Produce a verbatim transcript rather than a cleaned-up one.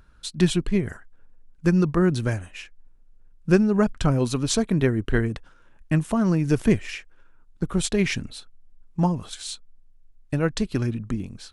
disappear. Then the birds vanish. Then the reptiles of the secondary period, and finally the fish, the crustaceans, mollusks, and articulated beings.